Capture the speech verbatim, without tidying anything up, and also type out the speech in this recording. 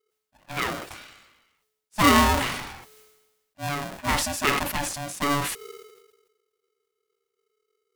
So, you have to sacrifice yourself.